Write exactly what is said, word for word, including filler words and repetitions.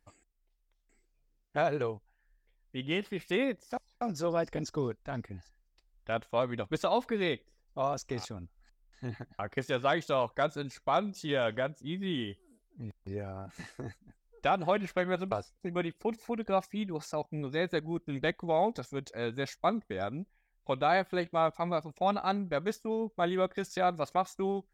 Hallo. Wie geht's, wie steht's? Ja, und soweit ganz gut, danke. Das freut mich doch. Bist du aufgeregt? Oh, es geht schon. Ja, Christian, sag ich doch, ganz entspannt hier, ganz easy. Ja. Dann heute sprechen wir so ein bisschen über die Food-Fotografie. Du hast auch einen sehr, sehr guten Background. Das wird äh, sehr spannend werden. Von daher vielleicht mal fangen wir von vorne an. Wer bist du, mein lieber Christian? Was machst du?